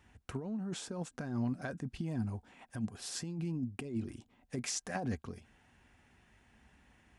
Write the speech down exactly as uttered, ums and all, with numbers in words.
thrown herself down at the piano and was singing gaily, ecstatically.